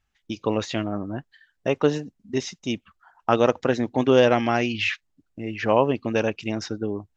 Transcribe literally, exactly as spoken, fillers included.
ir colecionando, né? É coisa desse tipo. Agora, por exemplo, quando eu era mais eh, jovem, quando eu era criança do,